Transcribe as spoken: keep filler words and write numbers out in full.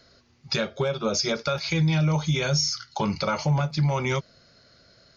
De acuerdo a ciertas genealogías, contrajo matrimonio